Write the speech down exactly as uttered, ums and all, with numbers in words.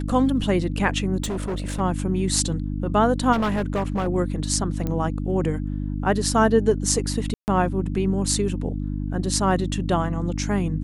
contemplated catching the two forty-five from Euston, but by the time I had got my work into something like order, I decided that the six fifty-five would be more suitable, and decided to dine on the train.